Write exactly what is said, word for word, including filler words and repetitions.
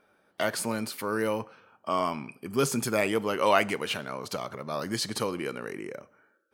excellence for real. Um, if you listen to that, you'll be like, oh, I get what Charnel was talking about. Like, this could totally be on the radio.